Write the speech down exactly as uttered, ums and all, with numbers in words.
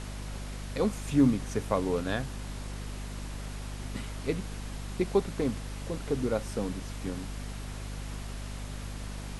É um filme que você falou, né? Ele tem quanto tempo? Quanto que é a duração desse filme?